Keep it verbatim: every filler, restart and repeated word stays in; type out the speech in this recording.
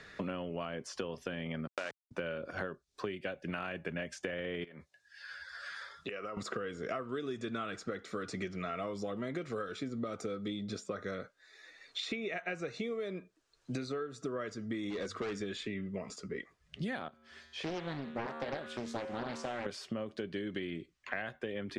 don't know why it's still a thing, and the fact that her plea got denied the next day. And yeah, that was crazy. I really did not expect for it to get denied. I was like, man, good for her. She's about to be just like a she as a human deserves the right to be as crazy as she wants to be. Yeah, she even brought that up. She was like, when I saw her smoked a doobie at the M T